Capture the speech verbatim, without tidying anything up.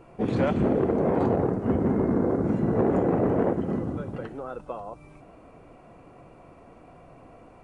Sir? He's not had a bath.